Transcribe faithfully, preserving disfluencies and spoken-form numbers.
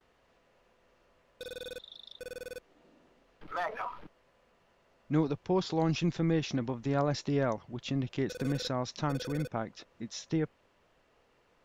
Magnum. Note the post-launch information above the L S D L, which indicates the missile's time to impact. Its steer